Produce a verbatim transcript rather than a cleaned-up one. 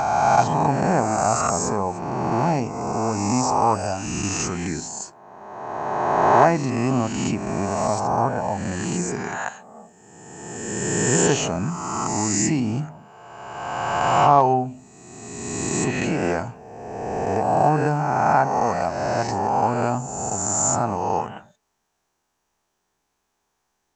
myself why all these are introduced. Why did you not keep with the first order of Melchizedek? This session will see how superior the order had order to the order of the Lord.